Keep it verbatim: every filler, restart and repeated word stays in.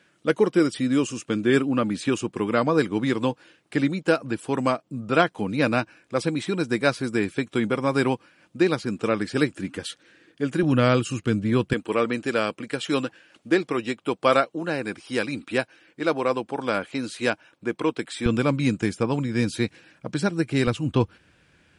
La Corte decidió suspender un ambicioso programa del gobierno que limita de forma draconiana las emisiones de gases de efecto invernadero de las centrales eléctricas. El tribunal suspendió temporalmente la aplicación del proyecto para una energía limpia elaborado por la Agencia de Protección del Ambiente estadounidense, a pesar de que el asunto